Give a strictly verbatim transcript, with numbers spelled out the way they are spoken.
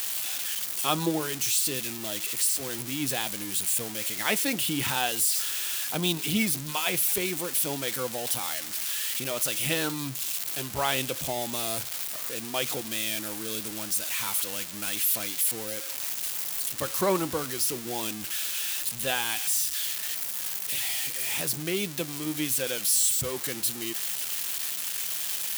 I'm more interested in, like, exploring these avenues of filmmaking. I think he has, I mean, he's my favorite filmmaker of all time. You know, it's like him and Brian De Palma and Michael Mann are really the ones that have to, like, knife fight for it. But Cronenberg is the one that has made the movies that have spoken to me.